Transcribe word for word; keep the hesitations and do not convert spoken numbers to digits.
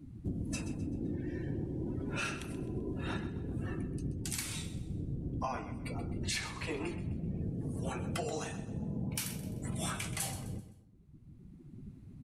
Oh, you gotta be joking. One bullet. One bullet.